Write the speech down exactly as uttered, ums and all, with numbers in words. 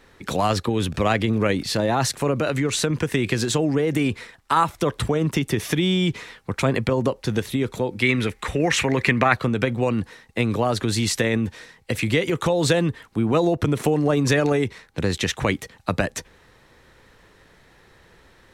Glasgow's bragging rights. I ask for a bit of your sympathy because it's already after twenty to three. We're trying to build up to the three o'clock games. Of course we're looking back on the big one in Glasgow's East End. If you get your calls in, we will open the phone lines early. There is just quite a bit